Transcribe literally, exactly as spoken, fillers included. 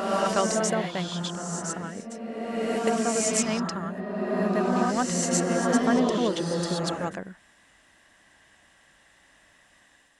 felt himself vanquished by society. But he felt at the same time that what he wanted to say was unintelligible to his brother.